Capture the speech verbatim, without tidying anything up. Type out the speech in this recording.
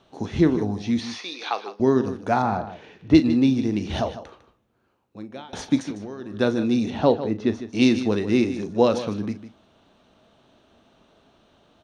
co-heroes, you see how the word of God didn't need any help. When God speaks a word, it doesn't need help. It just is what it is. It was from the beginning.